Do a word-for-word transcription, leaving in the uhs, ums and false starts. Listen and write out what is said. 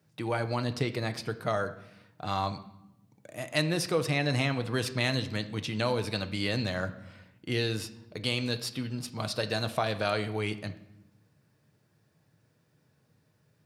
Do I want to take an extra card? Um, and this goes hand in hand with risk management, which you know is going to be in there, is a game that students must identify, evaluate, and